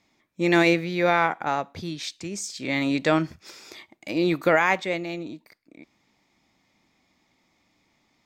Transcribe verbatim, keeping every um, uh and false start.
You know, if you are a PhD student, you don't, you graduate and you